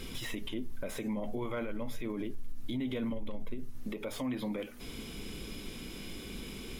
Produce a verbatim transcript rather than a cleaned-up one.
disséqué, à segments ovales à lancéolés, inégalement dentés, dépassant les ombelles.